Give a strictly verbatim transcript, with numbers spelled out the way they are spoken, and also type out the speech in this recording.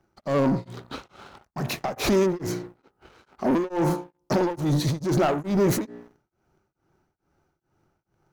Um, my, our king is, I don't know if, I don't know if he's, he's just not reading for you.